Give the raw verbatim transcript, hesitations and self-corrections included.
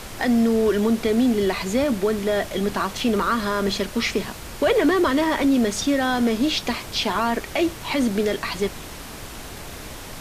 أنه المنتمين للأحزاب ولا المتعاطفين معها ما شاركوش فيها، وإنما معناها أني مسيرة ما هيش تحت شعار أي حزب من الأحزاب.